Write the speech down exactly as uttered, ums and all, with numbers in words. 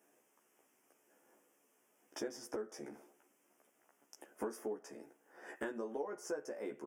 Genesis thirteen, verse fourteen. And the Lord said to Abram,